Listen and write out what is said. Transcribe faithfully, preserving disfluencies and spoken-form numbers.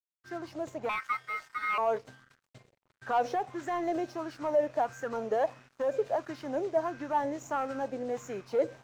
çalışması gerçekleştiriliyor. Kavşak düzenleme çalışmaları kapsamında trafik akışının daha güvenli sağlanabilmesi için